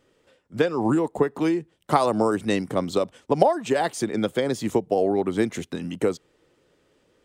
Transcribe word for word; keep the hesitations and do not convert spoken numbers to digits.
Then real quickly, Kyler Murray's name comes up. Lamar Jackson in the fantasy football world is interesting because